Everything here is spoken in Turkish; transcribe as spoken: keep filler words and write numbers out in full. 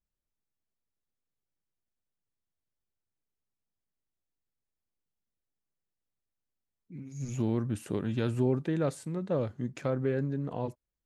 Zor bir soru. Ya zor değil aslında da Hünkar Beğendi'nin alt